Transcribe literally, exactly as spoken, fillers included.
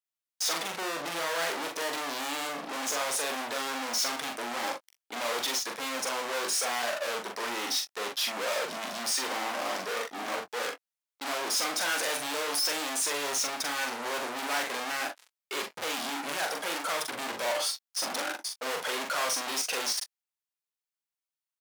some people will be alright with that in the end when it's all said and done, and some people won't. You know, it just depends on what side of the bridge that you uh you, you sit on on that, you know. But you know, sometimes, as the old saying says, sometimes whether we like it or not, it pay you you have to pay the cost to be the boss sometimes. Or pay the cost in this case